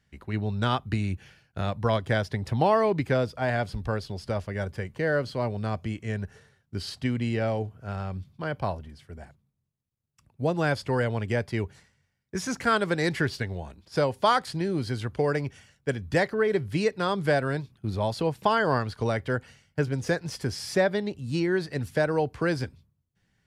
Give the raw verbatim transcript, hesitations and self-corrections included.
We will not be uh, broadcasting tomorrow because I have some personal stuff I got to take care of, so I will not be in the studio. Um, my apologies for that. One last story I want to get to. This is kind of an interesting one. So Fox News is reporting that a decorated Vietnam veteran, who's also a firearms collector, has been sentenced to seven years in federal prison.